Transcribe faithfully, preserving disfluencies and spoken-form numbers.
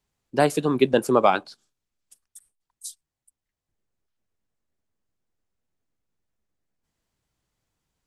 ده هيفيدهم جدا فيما بعد.